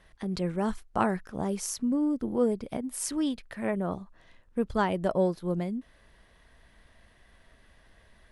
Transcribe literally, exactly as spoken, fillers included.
Under rough bark lie smooth wood and sweet kernel," replied the old woman.